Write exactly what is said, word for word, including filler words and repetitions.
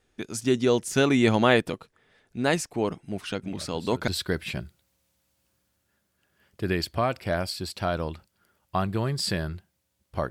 zdedil celý jeho majetok. Najskôr mu však musel dokázať. Today's podcast is titled Ongoing Sin, Part